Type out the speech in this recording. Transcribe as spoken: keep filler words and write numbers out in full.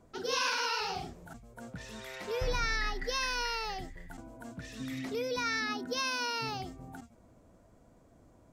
Yay! Lula, yay! Lula, yay!